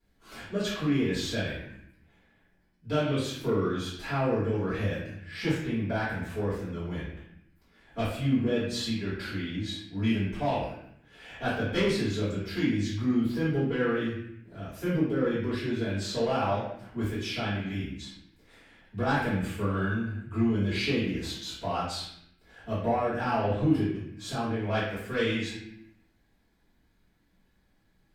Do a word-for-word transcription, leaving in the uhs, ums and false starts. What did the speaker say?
Let's create a setting. Douglas firs towered overhead, shifting back and forth in the wind. A few red cedar trees were even taller. At the bases of the trees grew thimbleberry, uh, thimbleberry bushes and salal with its shiny leaves. Bracken fern grew in the shadiest spots. A barred owl hooted, sounding like the phrase,